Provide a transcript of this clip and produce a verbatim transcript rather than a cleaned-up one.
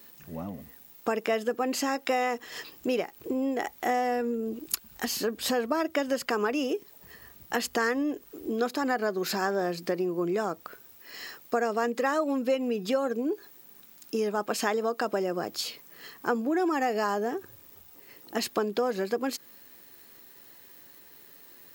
Uau. Perquè has de pensar que... Mira, les barques del Camarí estan, no estan arredossades de ningun lloc, però va entrar un vent mitjorn i es va passar llavors cap allà baix, amb una maregada espantosa. Has de pensar